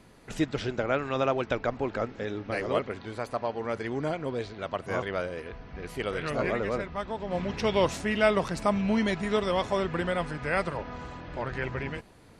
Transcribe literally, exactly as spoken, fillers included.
ciento sesenta grados, no da la vuelta al campo el, can, el marcador. Da igual, pero si tú estás tapado por una tribuna, no ves la parte de ah. arriba de, del cielo del estadio. Tiene vale, que vale. ser, Paco, como mucho dos filas los que están muy metidos debajo del primer anfiteatro, porque el primer...